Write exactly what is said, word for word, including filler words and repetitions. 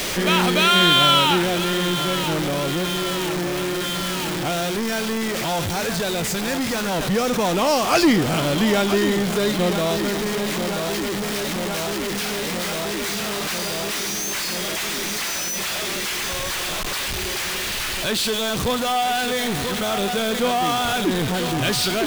علی علی زین علی علی آخر جلسه نمیگن ها بیار بالا علی علی علی زین عشق خدا علی مرد دو علی عشق